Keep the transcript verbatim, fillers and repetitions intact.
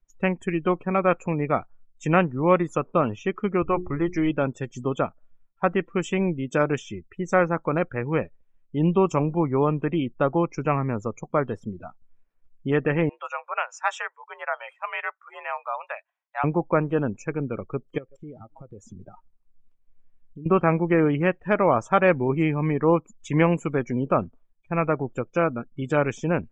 스탱트리도 캐나다 총리가 지난 유월 있었던 시크교도 분리주의단체 지도자 하디프 싱 니자르 씨 피살 사건의 배후에 인도 정부 요원들이 있다고 주장하면서 촉발됐습니다. 이에 대해 인도 정부는 사실 무근이라며 혐의를 부인해온 가운데 양국 관계는 최근 들어 급격히 악화됐습니다. 인도 당국에 의해 테러와 살해 모의 혐의로 지명수배 중이던 캐나다 국적자 니자르 씨는